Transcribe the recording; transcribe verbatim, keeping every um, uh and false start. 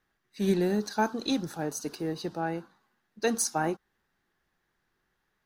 Viele traten ebenfalls der Kirche bei und ein Zweig